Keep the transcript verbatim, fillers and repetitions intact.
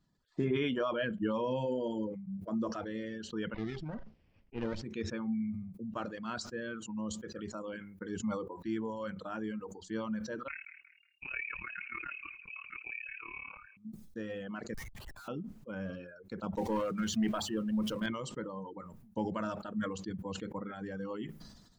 Sí, yo, a ver, yo cuando acabé estudié periodismo y luego sí que hice un, un par de másters, uno especializado en periodismo deportivo, en radio, en locución, etcétera, de marketing digital, eh, que tampoco no es mi pasión ni mucho menos, pero bueno, un poco para adaptarme a los tiempos que corren a día de hoy.